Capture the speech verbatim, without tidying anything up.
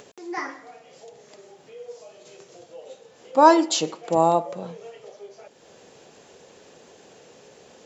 пальчик папа